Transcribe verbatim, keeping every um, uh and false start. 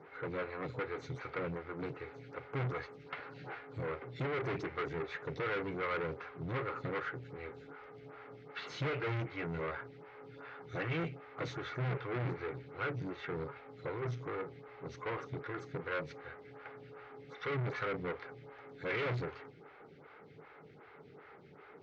хотя они находятся в центральной библиотеке. Это подлость. Вот. И вот эти божечки, которые они говорят, много хороших книг. Все до единого. Они осуществляют выезды, знаете для чего? Калужскую, Московскую, Тульскую, Брянскую. Стоимость работы. Резать